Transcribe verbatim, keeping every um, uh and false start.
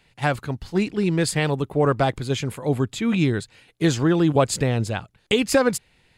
have completely mishandled the quarterback position for over two years is really what stands out. eight seven